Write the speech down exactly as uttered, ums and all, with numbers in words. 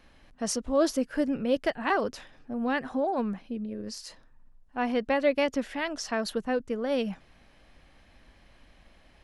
I suppose they couldn't make it out and went home, he mused. I had better get to Frank's house without delay.